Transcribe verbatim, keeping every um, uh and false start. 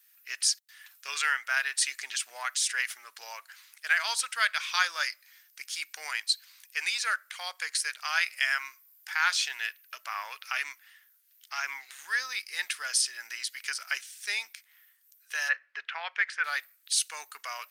It's those are embedded, so you can just watch straight from the blog. And I also tried to highlight the key points. And these are topics that I am passionate about. I'm I'm really interested in these because I think that the topics that I spoke about